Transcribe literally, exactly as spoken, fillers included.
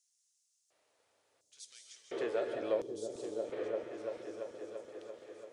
Just make sure it is actually locked.